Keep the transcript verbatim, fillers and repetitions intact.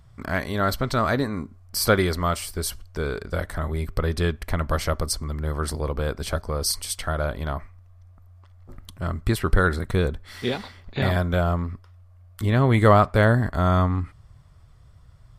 I, you know, I spent I didn't study as much this the that kind of week, but I did kind of brush up on some of the maneuvers a little bit, the checklist, just try to, you know, um, be as prepared as I could. Yeah. yeah. And, um, you know, we go out there. Um,